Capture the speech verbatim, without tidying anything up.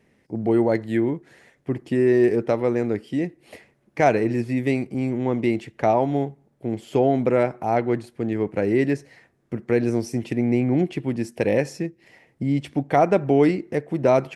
o boi Wagyu, porque eu tava lendo aqui, cara, eles vivem em um ambiente calmo, com sombra, água disponível para eles, para eles não sentirem nenhum tipo de estresse. E, tipo, cada boi é cuidado